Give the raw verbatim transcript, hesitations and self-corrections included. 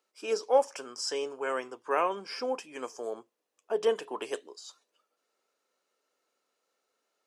He is often seen wearing the brown short uniform identical to Hitler's.